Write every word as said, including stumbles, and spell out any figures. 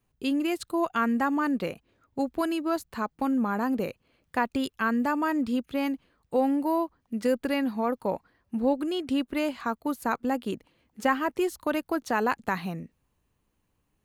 ᱤᱝᱨᱮᱡᱽ ᱠᱚ ᱟᱱᱫᱟᱢᱟᱱ ᱨᱮ ᱩᱯᱚᱱᱤᱵᱚᱥ ᱛᱷᱟᱯᱚᱱ ᱢᱟᱲᱟᱝ ᱨᱮ ᱠᱟᱹᱴᱤᱡ ᱟᱱᱫᱟᱢᱟᱱ ᱰᱷᱤᱯ ᱨᱮᱱ ᱳᱝᱜᱮ ᱡᱟᱹᱛᱨᱮᱱ ᱦᱚᱲ ᱠᱚ ᱵᱷᱚᱜᱚᱱᱤ ᱰᱷᱤᱯ ᱨᱮ ᱦᱟᱹᱠᱩ ᱥᱟᱵ ᱞᱟᱹᱜᱤᱫ ᱡᱟᱦᱟᱸᱛᱤᱥ ᱠᱚᱨᱮ ᱠᱚ ᱪᱟᱞᱟᱜ ᱛᱟᱦᱮᱱ ᱾